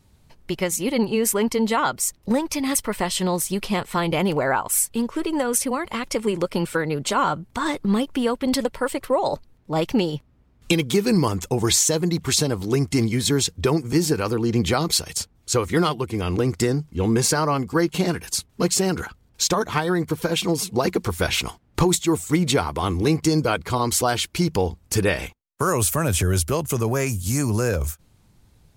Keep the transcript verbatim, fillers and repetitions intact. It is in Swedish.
Because you didn't use LinkedIn Jobs. LinkedIn has professionals you can't find anywhere else, including those who aren't actively looking for a new job, but might be open to the perfect role, like me. In a given month, over seventy percent of LinkedIn users don't visit other leading job sites. So if you're not looking on LinkedIn, you'll miss out on great candidates, like Sandra. Start hiring professionals like a professional. Post your free job on linkedin dot com slash people today. Burrow's furniture is built for the way you live.